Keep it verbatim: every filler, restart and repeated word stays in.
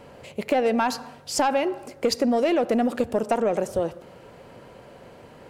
Es que además saben que este modelo tenemos que exportarlo al resto de España.